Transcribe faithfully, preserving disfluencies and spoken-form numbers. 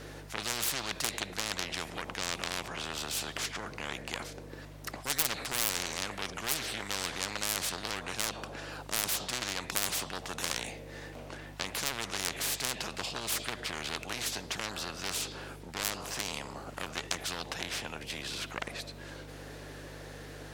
for those who would take advantage of what God offers as this extraordinary gift. We're going to pray, and with great humility, I'm going to ask the Lord to help us do the impossible today and cover the extent of the whole Scriptures, at least in terms of this broad theme of the exaltation of Jesus Christ.